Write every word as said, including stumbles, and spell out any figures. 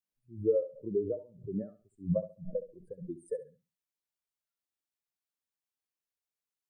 за продължаване на промяната с двадесет и пет процента и седем процента.